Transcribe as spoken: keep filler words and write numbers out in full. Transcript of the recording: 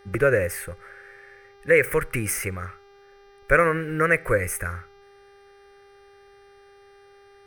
Capito adesso? Lei è fortissima, però non, non è questa.